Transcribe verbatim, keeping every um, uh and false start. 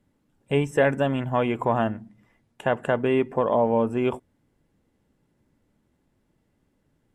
ای سرزمین‌های کهن، کبکبه پر آوازهی